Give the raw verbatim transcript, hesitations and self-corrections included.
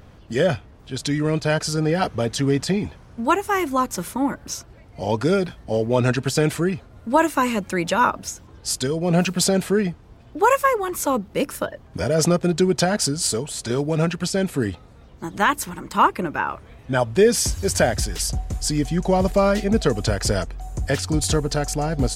Yeah, just do your own taxes in the app by two eighteen. What if I have lots of forms? All good, all one hundred percent free. What if I had three jobs? Still one hundred percent free. What if I once saw Bigfoot? That has nothing to do with taxes, so still one hundred percent free. Now that's what I'm talking about. Now this is taxes. See if you qualify in the TurboTax app. Excludes TurboTax Live. Must